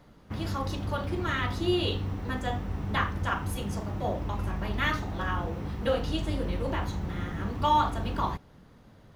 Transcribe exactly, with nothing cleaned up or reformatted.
ที่เขาคิดค้นขึ้นมาที่มันจะดักจับสิ่งสกปรกออกจากใบหน้าของเราโดยที่จะอยู่ในรูปแบบของน้ำก็จะไม่ก่อ